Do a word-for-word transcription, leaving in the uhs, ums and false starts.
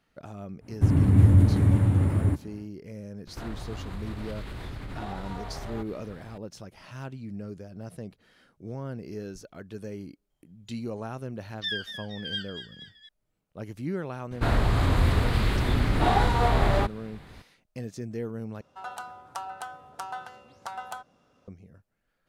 um, is getting into pornography, and it's through social media, um, it's through other outlets. Like, how do you know that? And I think one is, uh, do they, do you allow them to have their phone in their room? Like, if you're allowing them to have in the room, and it's in their room, like, I'm here.